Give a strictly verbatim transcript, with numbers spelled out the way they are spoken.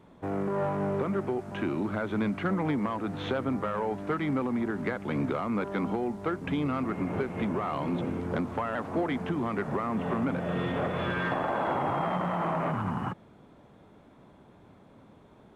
Thunderbolt two has an internally mounted seven-barrel thirty millimeter Gatling gun that can hold one thousand three hundred fifty rounds and fire four thousand two hundred rounds per minute.